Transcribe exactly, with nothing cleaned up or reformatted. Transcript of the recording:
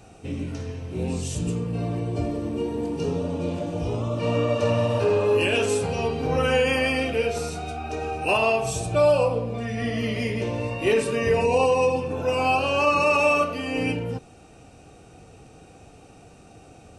Yes, the greatest love story is the old rugged